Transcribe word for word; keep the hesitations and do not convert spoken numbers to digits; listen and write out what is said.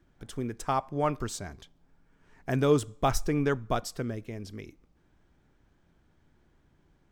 between the top one percent and those busting their butts to make ends meet.